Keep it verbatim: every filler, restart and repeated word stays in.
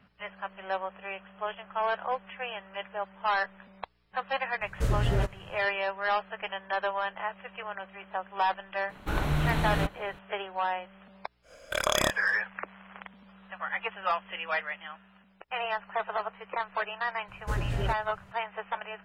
This company level three explosion call at Oak Tree in Midvale Park. Company heard an explosion in the area. We're also getting another one at fifty-one oh three South Lavender. Turns out it is citywide. I guess it's all citywide right now. Any else clear for level two ten forty-nine nine two one eight Shiloh complaints that somebody is